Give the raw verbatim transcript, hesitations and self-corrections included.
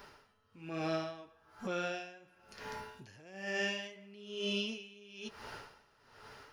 म प ध नी